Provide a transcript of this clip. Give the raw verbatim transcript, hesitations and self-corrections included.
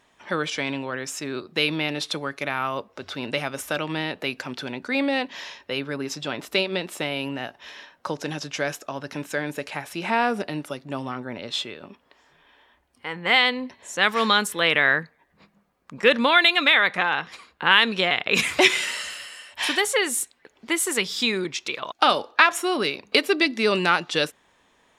her restraining order suit. They managed to work it out between, they have a settlement, they come to an agreement, they release a joint statement saying that Colton has addressed all the concerns that Cassie has, and it's like no longer an issue. And then, several months later, good morning, America. I'm gay. So this is this is a huge deal. Oh, absolutely. It's a big deal, not just